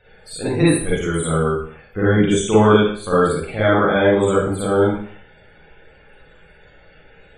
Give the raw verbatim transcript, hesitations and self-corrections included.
And his pictures are very distorted as far as the camera angles are concerned.